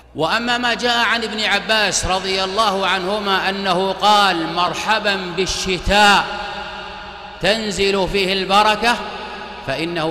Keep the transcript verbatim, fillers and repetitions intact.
وأما ما جاء عن ابن عباس رضي الله عنهما أنه قال: مرحبا بالشتاء تنزل فيه البركة، فإنه